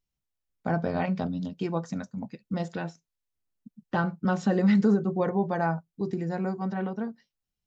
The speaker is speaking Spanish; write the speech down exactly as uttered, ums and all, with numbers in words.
para pegar. En cambio, en el kickboxing es como que mezclas tan, más elementos de tu cuerpo para utilizarlo contra el otro.